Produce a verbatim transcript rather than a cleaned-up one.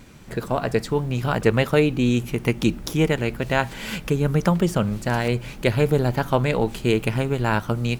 คือเขาอาจจะช่วงนี้เขาอาจจะไม่ค่อยดีเศรษฐกิจเครียดอะไรก็ได้แกยังไม่ต้องไปสนใจแกให้เวลาถ้าเขาไม่โอเคแกให้เวลาเขานิด